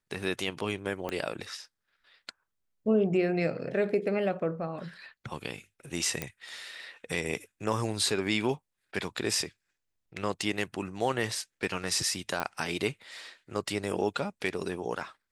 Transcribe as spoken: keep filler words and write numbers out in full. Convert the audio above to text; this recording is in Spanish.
desde tiempos inmemoriales. Uy, Dios mío, repítemela, por favor. Ok, dice, eh, no es un ser vivo, pero crece. No tiene pulmones, pero necesita aire. No tiene boca, pero devora.